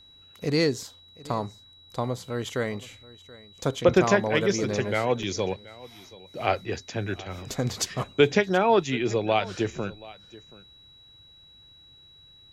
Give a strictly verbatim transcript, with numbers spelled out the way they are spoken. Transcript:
It is, it Tom. Is. Thomas, very strange. Very strange. Touching but the tech, Tom, I guess the technology is, is a lot. Uh, yes, Tender Tom. Tender Tom. The technology is a lot different